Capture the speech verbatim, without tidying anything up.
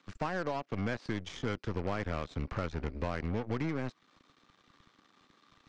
fired off a message uh, to the White House and President Biden. What, what do you ask?